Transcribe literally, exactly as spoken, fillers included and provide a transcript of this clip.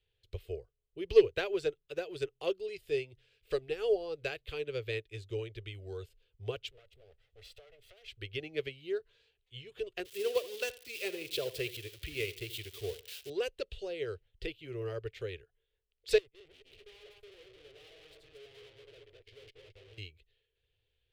before. We blew it. That was an that was an ugly thing. From now on, that kind of event is going to be worth much, much more. We're starting fresh, beginning of a year. You can, and you know what? Let the N H L take you to P A take you to court. Let the player take you to an arbitrator. Say, league.